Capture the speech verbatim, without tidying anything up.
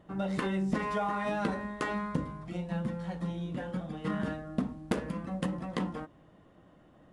بخز جایت بینم قدیرن آید